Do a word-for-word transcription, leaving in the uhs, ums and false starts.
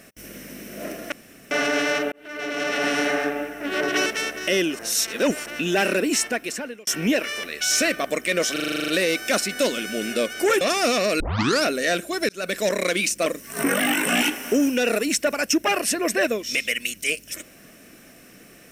El Sedou, la revista que sale los miércoles. Sepa por qué nos lee casi todo el mundo. ¡Ah! Dale, al jueves la mejor revista. Una revista para chuparse los dedos. ¿Me permite?